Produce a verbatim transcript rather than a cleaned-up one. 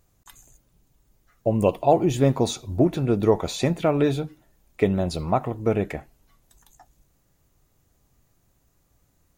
Omdat al ús winkels bûten de drokke sintra lizze, kin men se maklik berikke.